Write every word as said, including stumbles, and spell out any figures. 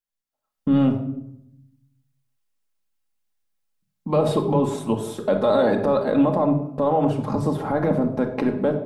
امم بس بص بص، انت انت المطعم طالما مش متخصص في حاجه، فانت الكريبات